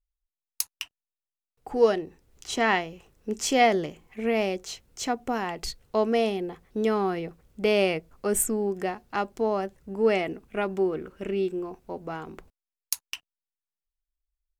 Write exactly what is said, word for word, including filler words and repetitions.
Kuon, chae, mchele, rech, chapat, omena, nyoyo, dek, osuga, apoth, gweno, rabolo, ring'o, obambo.